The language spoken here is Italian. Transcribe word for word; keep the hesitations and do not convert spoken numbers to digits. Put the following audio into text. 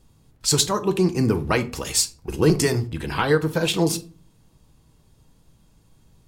So start looking in the right place. With LinkedIn, you can hire professionals